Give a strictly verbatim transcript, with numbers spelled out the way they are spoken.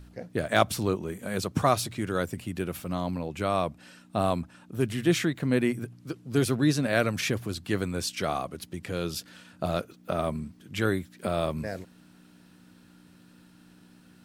Okay. Yeah, absolutely. As a prosecutor, I think he did a phenomenal job. Um, the Judiciary Committee, th- th- there's a reason Adam Schiff was given this job. It's because uh, um, Jerry um,